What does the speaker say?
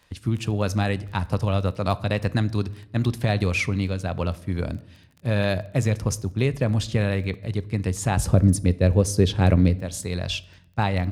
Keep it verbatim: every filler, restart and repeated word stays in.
Egy fülcsó az már egy áthatolhatatlan akadály, tehát nem tud, nem tud felgyorsulni igazából a füvön. Ezért hoztuk létre, most jelenleg egyébként egy száz harminc méter hosszú és három méter széles pályánk